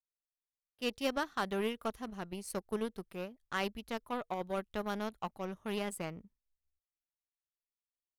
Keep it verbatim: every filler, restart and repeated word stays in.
কেতিয়াবা সাদৰীৰ কথা ভাবি চকুলো টোকে আই পিতাকৰ অবৰ্তমানত অকলশৰীয়া যেন